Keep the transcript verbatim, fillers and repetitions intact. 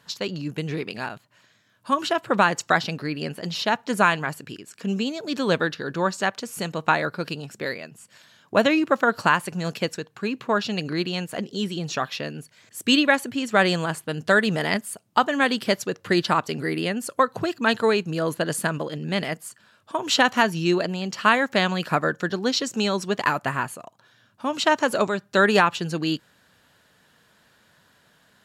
that you've been dreaming of. Home Chef provides fresh ingredients and chef-design recipes conveniently delivered to your doorstep to simplify your cooking experience. Whether you prefer classic meal kits with pre-portioned ingredients and easy instructions, speedy recipes ready in less than thirty minutes, oven-ready kits with pre-chopped ingredients, or quick microwave meals that assemble in minutes, Home Chef has you and the entire family covered for delicious meals without the hassle. Home Chef has over thirty options a week,